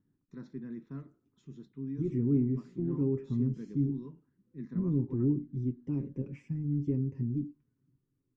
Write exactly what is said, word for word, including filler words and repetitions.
Tras finalizar sus estudios， 遗址位于苏州城西木渎一带的山间盆地。